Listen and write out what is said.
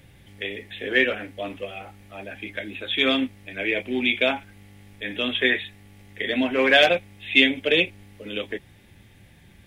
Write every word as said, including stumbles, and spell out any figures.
eh, severos en cuanto a, a la fiscalización en la vía pública. Entonces queremos lograr siempre con el objetivo